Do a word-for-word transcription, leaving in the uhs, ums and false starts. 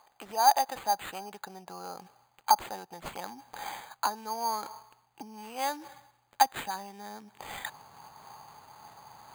Я это сообщение рекомендую абсолютно всем. Оно не отчаянное.